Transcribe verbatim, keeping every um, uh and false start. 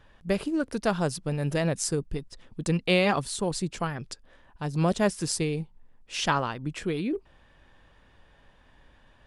Becky looked at her husband and then at Sir Pitt with an air of saucy triumph, as much as to say, "Shall I betray you?"